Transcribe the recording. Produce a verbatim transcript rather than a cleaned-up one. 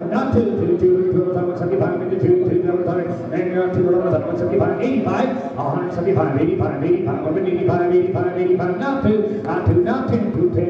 Not two, two, two, two, seventy-five, eighty-two, two, and two, seventy-five, eighty-five, one hundred seventy-five, eighty-five, eighty-five, eighty-five, eighty-five, eighty-five, not two, not two, not ten, two, ten.